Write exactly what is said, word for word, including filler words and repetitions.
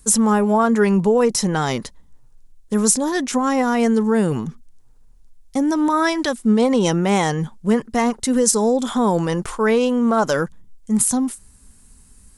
was my wandering boy tonight. There was not a dry eye in the room. And the mind of many a man went back to his old home and praying mother in some